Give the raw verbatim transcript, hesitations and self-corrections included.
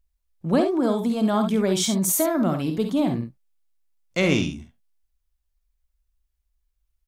When will the inauguration ceremony begin? A.